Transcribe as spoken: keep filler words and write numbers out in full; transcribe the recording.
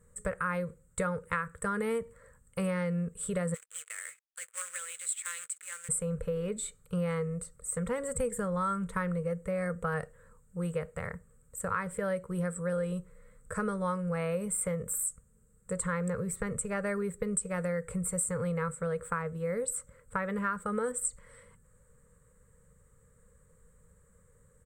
but I don't act on it, and he doesn't either. Like, we're really just trying to be on the same page, and sometimes it takes a long time to get there, but we get there. So I feel like we have really come a long way since the time that we've spent together. We've been together consistently now for like five years, five and a half almost.